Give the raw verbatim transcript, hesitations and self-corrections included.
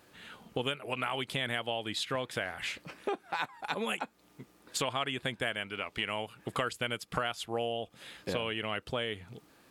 Well, then, well, now we can't have all these strokes, Ash. I'm like, so how do you think that ended up? You know, of course, then it's press roll. Yeah. So, you know, I play